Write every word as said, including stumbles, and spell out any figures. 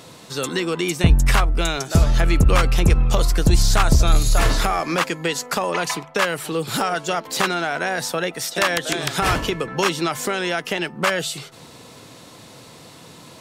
Illegal, these ain't cop guns. Heavy blower can't get posted cause we shot something. Hard make a bitch cold like some Theraflu. Hard drop ten on that ass so they can stare at you. Hard keep it bougie, not friendly, I can't embarrass you.